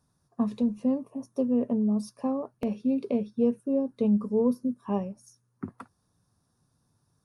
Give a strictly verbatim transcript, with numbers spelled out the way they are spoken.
Auf dem Filmfestival in Moskau erhielt er hierfür den Großen Preis.